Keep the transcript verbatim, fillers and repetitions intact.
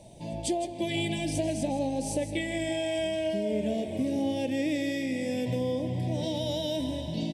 जो कोई न सजा सके। तेरा प्यार